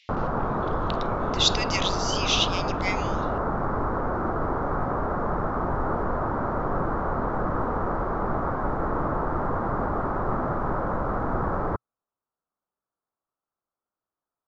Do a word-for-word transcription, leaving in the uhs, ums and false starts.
Ты что дерзишь? Я не пойму.